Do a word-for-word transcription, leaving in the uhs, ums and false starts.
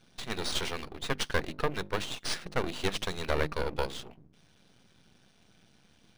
Niedostrzeżono ucieczkę i konny pościg schwytał ich jeszcze niedaleko obozu.